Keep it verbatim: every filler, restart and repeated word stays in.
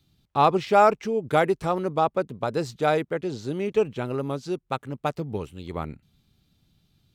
آبشار چھُ گاڑِ تھاونہٕ باپتھ بدس جایہِ پٮ۪ٹھ زٕ میٹر جنگلہٕ مٔنٛزِ پکنہٕ پتہٕ بوزنہٕ یِوان۔